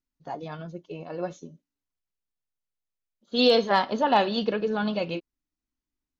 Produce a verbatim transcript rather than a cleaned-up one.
Italia o no sé qué, algo así. Sí, esa, esa la vi, creo que es la única que vi.